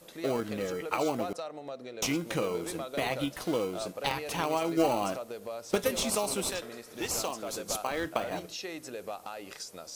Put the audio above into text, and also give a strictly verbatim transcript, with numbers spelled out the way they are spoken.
ordinary. I want to wear Jinkos and baggy clothes and act how I want. But then she's also said this song was inspired by having